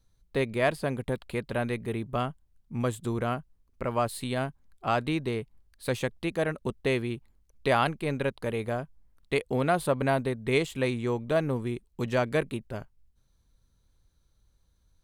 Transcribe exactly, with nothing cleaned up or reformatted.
ਤੇ ਗ਼ੈਰ ਸੰਗਠਤ ਖੇਤਰਾਂ ਦੇ ਗ਼ਰੀਬਾਂ, ਮਜ਼ਦੂਰਾਂ, ਪ੍ਰਵਾਸੀਆਂ ਆਦਿ ਦੇ ਸਸ਼ਕਤੀਕਰਨ ਉੱਤੇ ਵੀ ਧਿਆਨ ਕੇਂਦਰਤ ਕਰੇਗਾ ਤੇ ਉਨ੍ਹਾਂ ਸਭਨਾਂ ਦੇ ਦੇਸ਼ ਲਈ ਯੋਗਦਾਨ ਨੂੰ ਵੀ ਉਜਾਗਰ ਕੀਤਾ।